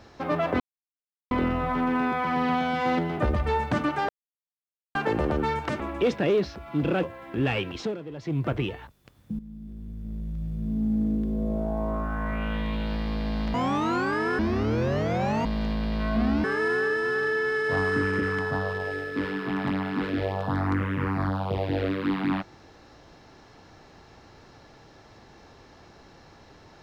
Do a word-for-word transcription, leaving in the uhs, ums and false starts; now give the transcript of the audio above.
Esta es Radio, la emisora de la simpatía.